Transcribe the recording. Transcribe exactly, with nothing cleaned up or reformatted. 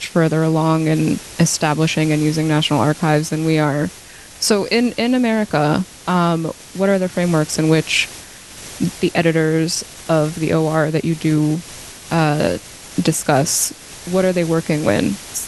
further along in establishing and using national archives than we are. So in, in America, um, what are the frameworks in which the editors of the O R that you do uh, discuss, what are they working with?